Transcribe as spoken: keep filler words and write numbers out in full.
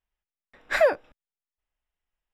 哼！